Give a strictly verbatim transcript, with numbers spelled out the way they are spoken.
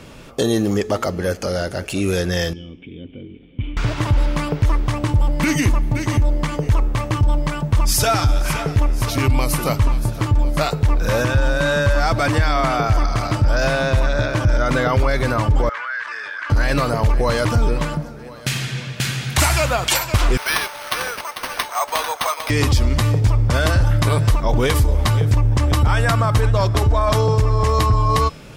Any me back a bit of like a key when okay. Diggy, diggy. Sir, J Master. Eh, Abanyawa. Eh, and I'm working on boy. I know now boy. Tagada. Cage him. Eh? I'll wait for. I am a bit of go.